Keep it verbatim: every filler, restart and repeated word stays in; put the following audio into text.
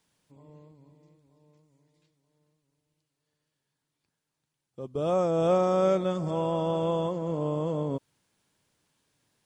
بلها